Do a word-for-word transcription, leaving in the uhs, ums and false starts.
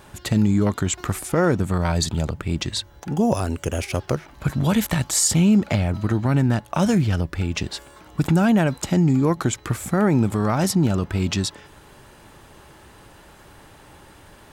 if ten New Yorkers prefer the Verizon Yellow Pages? Go on, Grasshopper. But what if that same ad were to run in that other Yellow Pages, with nine out of ten New Yorkers preferring the Verizon Yellow Pages